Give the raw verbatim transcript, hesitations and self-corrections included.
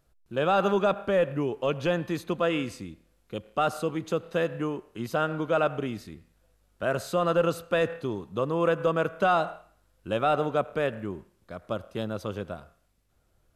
Levatevi cappello, o gente stu paesi, che passo picciottello i sangu calabrisi. Persona del rispetto, d'onore e d'omertà, levatevi cappello, che appartiene alla società.